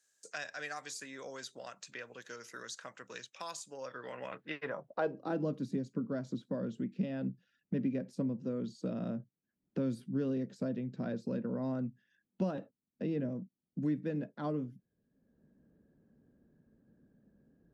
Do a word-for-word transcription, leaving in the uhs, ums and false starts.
I, I mean, obviously, you always want to be able to go through as comfortably as possible. Everyone wants, you know, I'd, I'd love to see us progress as far as we can, maybe get some of those uh, those really exciting ties later on. But, you know, we've been out of